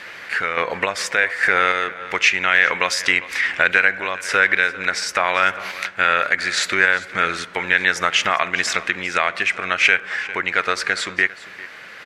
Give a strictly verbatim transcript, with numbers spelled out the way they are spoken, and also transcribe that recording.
K oblastech počínaje oblasti deregulace, kde dnes stále existuje poměrně značná administrativní zátěž pro naše podnikatelské subjekty.